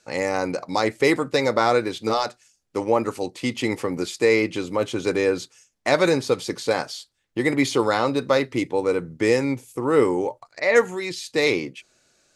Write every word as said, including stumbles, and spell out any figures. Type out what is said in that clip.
And my favorite thing about it is not the wonderful teaching from the stage as much as it is evidence of success. You're going to be surrounded by people that have been through every stage